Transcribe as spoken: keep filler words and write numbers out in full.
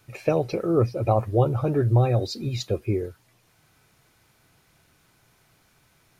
It fell to Earth about one hundred miles east of here.